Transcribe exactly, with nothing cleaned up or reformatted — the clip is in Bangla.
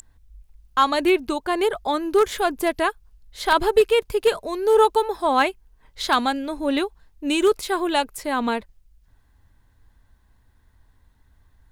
আমাদের দোকানের অন্দরসজ্জাটা স্বাভাবিকের থেকে অন্যরকম হওয়ায় সামান্য হলেও নিরুৎসাহ লাগছে আমার।